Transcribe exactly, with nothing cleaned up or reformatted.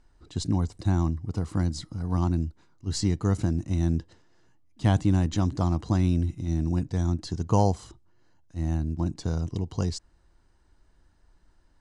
just north of town with our friends uh, Ron and Lucia Griffin, and Kathy and I jumped on a plane and went down to the Gulf and went to a little place